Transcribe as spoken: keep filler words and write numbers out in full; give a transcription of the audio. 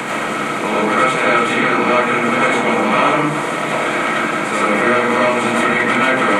We'll press tab G to lock it into place on the bottom. So if you have problems inserting a connector,